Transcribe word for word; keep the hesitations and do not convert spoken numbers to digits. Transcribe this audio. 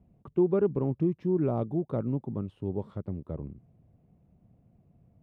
اکتوبر برونٹھٕے چھُ لاگو کرنُک منصوبہٕ ختم کرُن۔